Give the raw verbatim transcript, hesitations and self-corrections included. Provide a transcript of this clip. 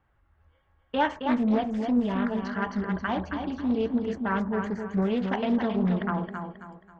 Erst in den letzten Jahren traten im alltäglichen Leben des Bahnhofes neue Veränderungen auf.